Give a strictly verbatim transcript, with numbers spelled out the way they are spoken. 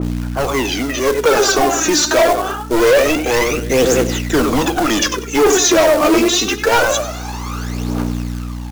ao regime de recuperação fiscal, o R R F, que o mundo político e oficial, além de sindicatos,